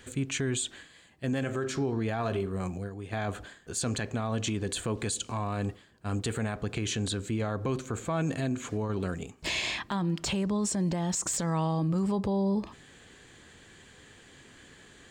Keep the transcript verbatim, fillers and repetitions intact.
features. And then a virtual reality room where we have some technology that's focused on um, different applications of V R, both for fun and for learning. Um, tables and desks are all movable.